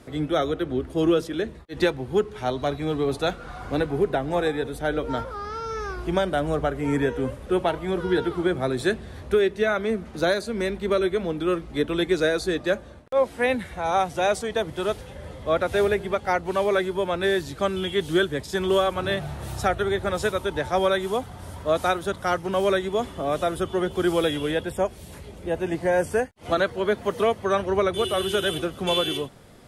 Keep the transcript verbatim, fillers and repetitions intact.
পার্কিংটো আগতে বহুত সৰু আছিলে এতিয়া বহুত ভাল পার্কিংৰ ব্যৱস্থা মানে বহুত ডাঙৰ এৰিয়াটো চাই লওক না কিমান ডাঙৰ পার্কিং এৰিয়াটো তো পার্কিংৰ সুবিধাটো খুবেই ভাল হৈছে তো এতিয়া আমি যাই আছো মেইন কিবালৈকে মন্দিৰৰ গেটলৈকে যাই আছো এতিয়া তো ফ্ৰেন্ড যাই আছো এটা ভিতৰত তাতে বলে কিবা কাৰ্ড বনাব লাগিব মানে যিখন নেকি ডুৱেল ভ্যাকচিন লোৱা মানে সাৰ্টিফিকেটখন আছে তাতে দেখাব লাগিব তাৰ পিছত কাৰ্ড বনাব লাগিব তাৰ পিছত প্ৰৱেশ কৰিব লাগিব ইয়াতে সব ইয়াতে লিখা আছে মানে প্ৰৱেশ পত্ৰ প্ৰদান কৰিব লাগিব তাৰ পিছত ভিতৰত সোমাব দিব